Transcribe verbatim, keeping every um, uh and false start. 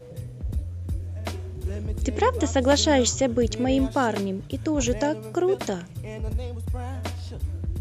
Ты правда соглашаешься быть моим парнем? И тоже так круто.